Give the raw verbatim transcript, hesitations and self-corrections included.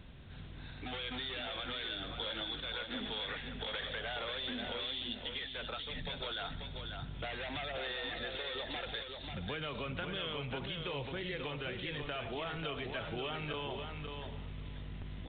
Buen día, Manuel. Bueno, muchas gracias por, por esperar hoy, hoy y que se atrasó un poco la, la llamada de, de todos los martes. Bueno, contame bueno, un poquito, Ofelia, contra quién está jugando, qué está jugando.